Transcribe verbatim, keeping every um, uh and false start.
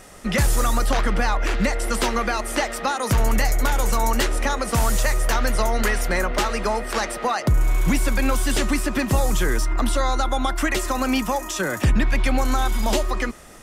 Guess what I'ma talk about next? The song about sex. Bottles on deck, models on next, commas on checks, diamonds on wrist. Man, I'll probably go flex, but we sippin' no scissor, we sippin' Folgers. I'm sure I'll have all my critics calling me vulture, nitpicking one line from a whole fucking